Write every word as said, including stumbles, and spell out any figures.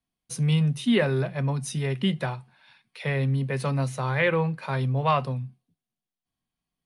min tiel emociegita, ke mi bezonas aeron kaj movadon.